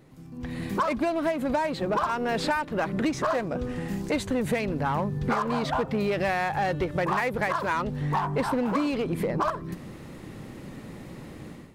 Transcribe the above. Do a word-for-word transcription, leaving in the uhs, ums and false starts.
Ik wil nog even wijzen, we gaan uh, zaterdag drie september is er in Veenendaal, Pionierskwartier uh, uh, dicht bij de Nijverheidslaan, is er een dieren-event.